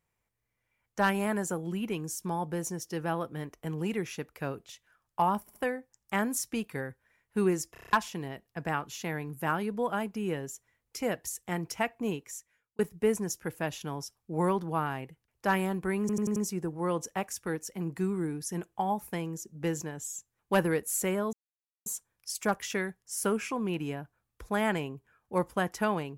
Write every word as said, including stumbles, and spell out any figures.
Diane is a leading small business development and leadership coach, author, and speaker who is passionate about sharing valuable ideas, tips, and techniques with business professionals worldwide. Diane brings you the world's experts and gurus in all things business, whether it's sales, structure, social media, planning, or plateauing.